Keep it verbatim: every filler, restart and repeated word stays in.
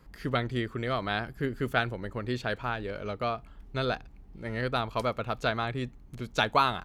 คือบางทีคุณนึกออกไหมคือคือแฟนผมเป็นคนที่ใช้ผ้าเยอะแล้วก็นั่นแหละยังไงก็ตามเขาแบบประทับใจมากที่ใจกว้างอ่ะ